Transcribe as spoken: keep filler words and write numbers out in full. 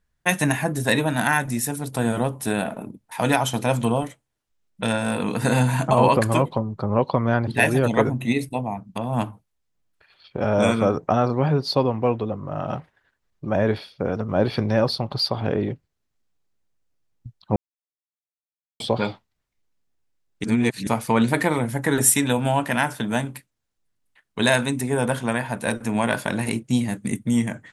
سمعت ان حد تقريبا قاعد يسافر طيارات آه، حوالي عشرة آلاف دولار، آه، اه او كان اكتر. رقم كان رقم يعني ساعتها فظيع كان كده. رقم كبير طبعا، اه. ف- لا لا. فانا الواحد اتصدم برضه لما لما عرف لما عرف ان هي اصلا قصة حقيقية. هو لا. صح. يقول لي في تحفه، ولا فاكر فاكر السين اللي هو هو كان قاعد في البنك ولقى بنت كده داخله رايحه تقدم ورق، فقال لها اتنيها اتنيها.